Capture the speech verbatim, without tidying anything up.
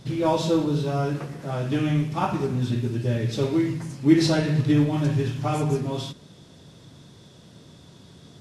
He also was uh, uh, doing popular music of the day, so we, we decided to do one of his probably most